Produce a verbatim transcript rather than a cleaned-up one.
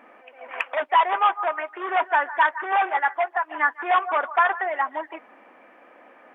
estaremos sometidos al saqueo y a la contaminación por parte de las multitudes.